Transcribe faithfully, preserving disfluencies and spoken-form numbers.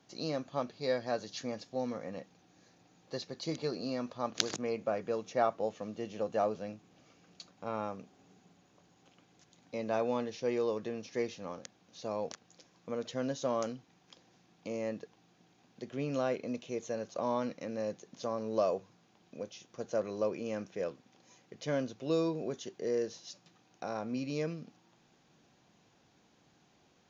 The E M pump here has a transformer in it. This particular E M pump was made by Bill Chappell from Digital Dowsing. Um, and I wanted to show you a little demonstration on it. So I'm going to turn this on, and the green light indicates that it's on and that it's on low, which puts out a low E M field. It turns blue, which is uh, medium,